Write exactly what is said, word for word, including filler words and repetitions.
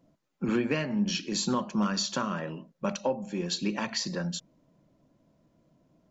Revenge is not my style, but obviously accidents.